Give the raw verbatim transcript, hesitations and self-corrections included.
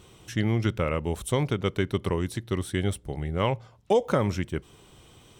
všimnúť, že Tarabovcom, teda tejto trojici, ktorú si Jeňo spomínal, okamžite